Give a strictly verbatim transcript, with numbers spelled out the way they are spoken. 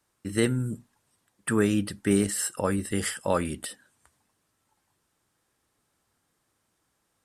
Ddim dweud beth oedd eich oed.